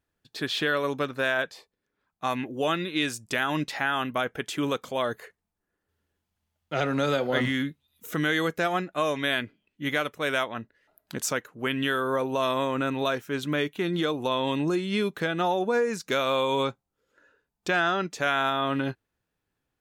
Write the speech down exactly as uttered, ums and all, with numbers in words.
to share a little bit of that. Um, one is Downtown by Petula Clark. I don't know that one. Are you familiar with that one? Oh, man. You got to play that one. It's like, when you're alone and life is making you lonely, you can always go downtown.